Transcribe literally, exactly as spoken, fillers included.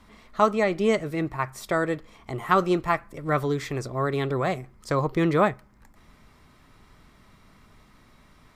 how the idea of impact started, and how the impact revolution is already underway. So I hope you enjoy.